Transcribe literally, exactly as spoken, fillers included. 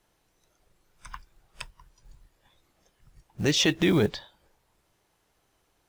This should do it.